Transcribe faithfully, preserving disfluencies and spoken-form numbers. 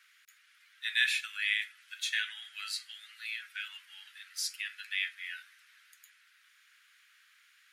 Initially, the channel was only available in Scandinavia.